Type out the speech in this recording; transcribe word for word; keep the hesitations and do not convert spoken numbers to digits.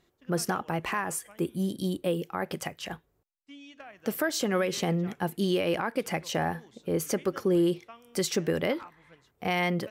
must not bypass the E E A architecture. The first generation of E E A architecture is typically distributed, and